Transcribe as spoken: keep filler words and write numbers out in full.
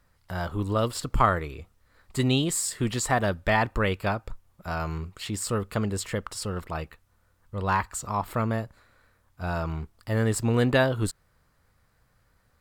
uh, who loves to party. Denise, who just had a bad breakup. Um, she's sort of coming to this trip to sort of like relax off from it. Um, and then there's Melinda, who's